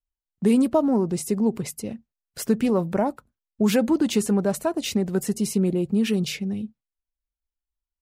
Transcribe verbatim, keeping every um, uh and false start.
Да и не по молодости глупости. Вступила в брак, уже будучи самодостаточной двадцатисемилетней женщиной.